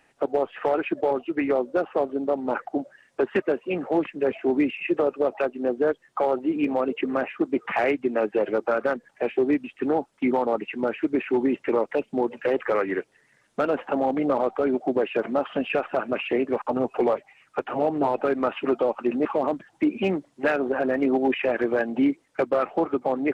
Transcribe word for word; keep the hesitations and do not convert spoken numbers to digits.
و با سفارش بازجو به یازده سال زندان محکوم و سپس این حکم در شعبه شش دادگاه تجدید نظر قاضی ایمانی که مشهور به تایید نظر و بعدا در شعبه بیست و نه دیوان عالی که مشهور به شعبه استراحت است مورد تایید قرار گرفت. من از تمامی نهادهای حقوق بشر مخصوصا شخص احمد شهید و خانم فولای و تمام نهادهای مسئول داخلی میخواهم به این نقض علنی حقوق شهروندی و برخورد با